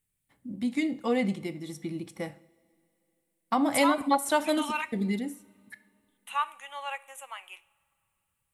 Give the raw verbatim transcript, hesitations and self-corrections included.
Bir gün oraya da gidebiliriz birlikte. Ama en az Tam masrafla gün nasıl olarak çıkabiliriz? tam gün olarak ne zaman gel